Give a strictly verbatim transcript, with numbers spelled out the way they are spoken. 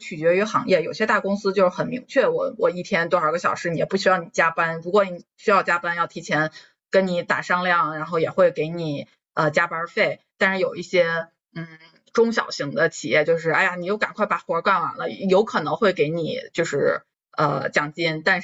取决于行业，有些大公司就是很明确，我我一天多少个小时，你也不需要你加班，如果你需要加班要提前跟你打商量，然后也会给你呃加班费。但是有一些嗯中小型的企业就是哎呀你又赶快把活干完了，有可能会给你就是呃奖金，但